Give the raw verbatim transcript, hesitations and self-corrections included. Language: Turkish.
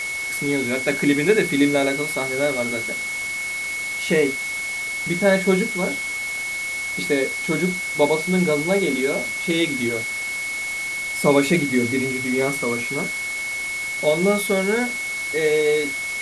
kısmını yazıyor. Hatta klibinde de filmle alakalı sahneler var zaten. Şey, bir tane çocuk var. İşte çocuk babasının gazına geliyor. Şeye gidiyor. Savaşa gidiyor. Birinci Dünya Savaşı'na. Ondan sonra ee,